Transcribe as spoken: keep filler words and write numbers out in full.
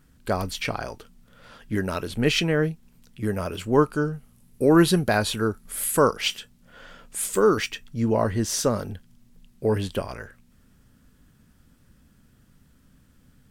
God's child. You're not his missionary, you're not his worker, or his ambassador first. First, you are his son or his daughter.